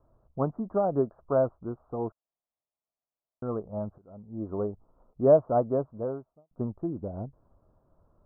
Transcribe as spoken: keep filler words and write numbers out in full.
When she tried to express this social, Shirley answered uneasily, "Yes, I guess there's something to that."